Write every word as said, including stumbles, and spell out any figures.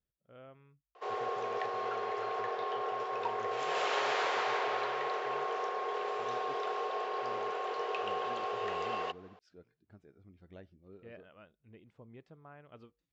Ähm, du kannst ja jetzt erstmal nicht vergleichen. Weil, ja, also aber eine informierte Meinung, also